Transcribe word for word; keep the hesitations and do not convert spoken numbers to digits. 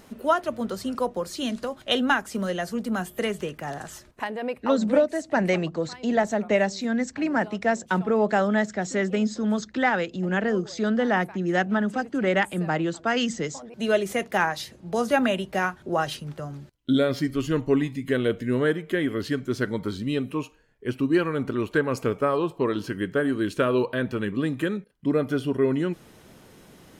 cuatro punto cinco por ciento, el máximo de las últimas tres décadas. Los brotes pandémicos y las alteraciones climáticas han provocado una escasez de insumos clave y una reducción de la actividad manufacturera en varios países. Divalicet Cash, Voz de América, Washington. La situación política en Latinoamérica y recientes acontecimientos estuvieron entre los temas tratados por el secretario de Estado Antony Blinken durante su reunión